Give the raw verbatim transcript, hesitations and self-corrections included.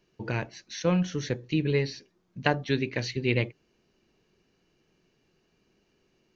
Els advocats són susceptibles d'adjudicació directa.